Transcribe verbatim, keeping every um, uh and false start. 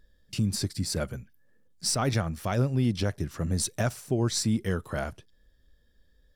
nineteen sixty-seven, Saigon violently ejected from his F four C aircraft.